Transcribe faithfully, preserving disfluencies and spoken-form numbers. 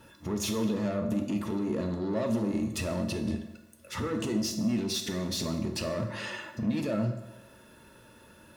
We're thrilled to have the equally and lovely, talented Hurricanes Nita Strings on guitar. Nita